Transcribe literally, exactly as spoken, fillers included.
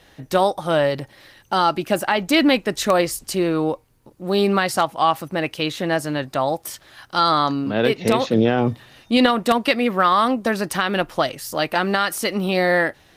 adulthood, uh, because I did make the choice to wean myself off of medication as an adult. Um, medication, yeah. You know, don't get me wrong. There's a time and a place. Like, I'm not sitting here